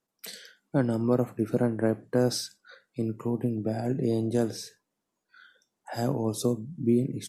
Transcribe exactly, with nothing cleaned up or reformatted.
A number of different raptors, including bald eagles, have also been studied.